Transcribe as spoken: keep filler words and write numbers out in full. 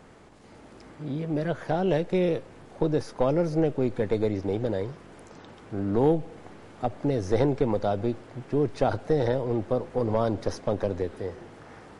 ये मेरा ख्याल है कि खुद स्कॉलर्स ने कोई कैटेगरीज नहीं बनाई, लोग अपने जहन के मुताबिक जो चाहते हैं उन पर उन्वान चस्पा कर देते हैं।